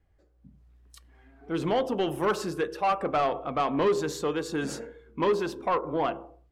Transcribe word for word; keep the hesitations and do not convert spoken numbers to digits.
There's multiple verses that talk about, about Moses, so this is Moses part one.